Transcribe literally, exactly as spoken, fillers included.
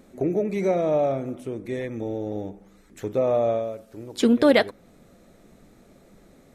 Chúng tôi đã